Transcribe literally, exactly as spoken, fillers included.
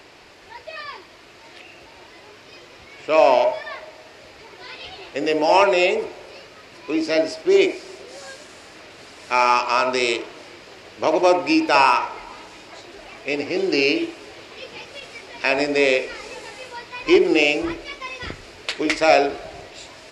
So, in the morning, we shall speak uh, on the Bhagavad Gita in Hindi, and in the evening, we shall